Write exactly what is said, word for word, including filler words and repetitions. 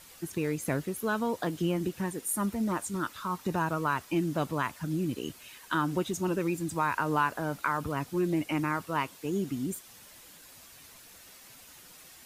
It's very surface level, again, because it's something that's not talked about a lot in the Black community, um, which is one of the reasons why a lot of our Black women and our Black babies